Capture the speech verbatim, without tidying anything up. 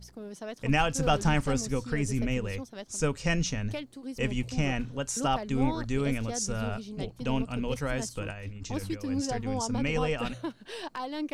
And now it's about time for us to go crazy melee. So Kenshin, if you can, let's stop doing what we're doing and let's, uh, well, don't unmilitarize, but I need you to go and start doing some melee on